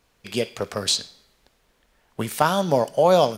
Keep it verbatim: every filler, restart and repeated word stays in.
get per person. We found more oil